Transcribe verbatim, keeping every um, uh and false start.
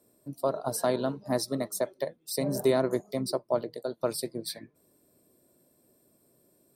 For asylum has been accepted since they are victims of political persecution.